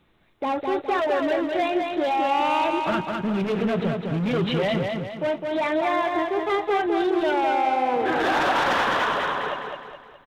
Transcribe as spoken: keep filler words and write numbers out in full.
老师叫我们捐钱。啊，那你没有跟他讲你没有钱？我讲了，可是他说你有。